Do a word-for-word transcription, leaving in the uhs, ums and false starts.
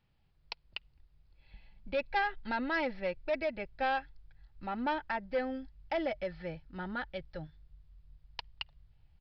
Ɖeka mama eve kpe ɖe ɖeka mama ade ŋu ele eve mama etɔ̃.